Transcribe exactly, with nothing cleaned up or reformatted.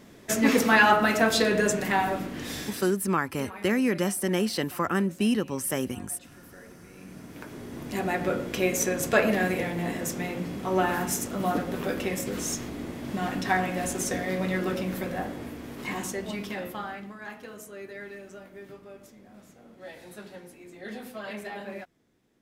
Because my, my Tough Show doesn't have... Foods Market, they're your destination for unbeatable savings. I have my bookcases, but you know, the internet has made, alas, a lot of the bookcases not entirely necessary when you're looking for that passage you can't find. Miraculously, there it is on Google Books, you know, so. Right, and sometimes easier to find. Exactly.